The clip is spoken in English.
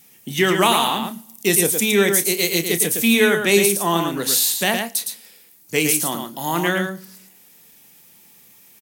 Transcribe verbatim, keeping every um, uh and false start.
Yirah is a fear. It's, it, it, it's a fear based on respect, based on honor.